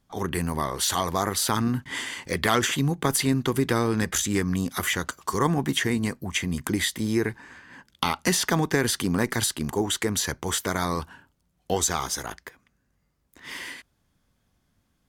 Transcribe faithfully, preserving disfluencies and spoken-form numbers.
ordinoval Salvarsan, dalšímu pacientovi dal nepříjemný, avšak kromobyčejně účinný klystýr a eskamotérským lékařským kouskem se postaral o zázrak.